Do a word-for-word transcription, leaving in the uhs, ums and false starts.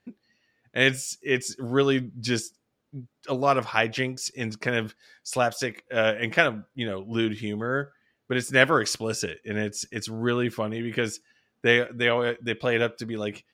And it's it's really just a lot of hijinks and kind of slapstick uh, and kind of, you know, lewd humor, but it's never explicit. And it's it's really funny because they they always, they play it up to be like,